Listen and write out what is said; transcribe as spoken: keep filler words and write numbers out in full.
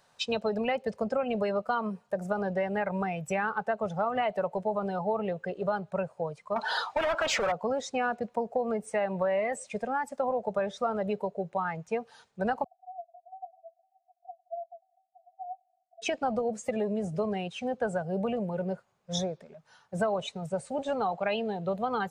Повідомляють підконтрольні бойовикам так званої Де Ен Ер медіа, а також гауляйтер окупованої Горлівки Іван Приходько. Ольга Качура, колишня підполковниця Ем Ве Ес, з чотирнадцятого року перейшла на бік окупантів. Вона причетна до обстрілів міст Донеччини та загибелі мирних жителів. Заочно засуджена Україною до дванадцяти